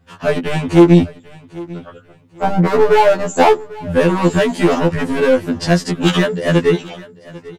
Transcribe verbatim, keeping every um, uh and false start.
How you doing, K B? I'm very well, and yourself? Very well, thank you. I hope you've had a fantastic weekend and a day.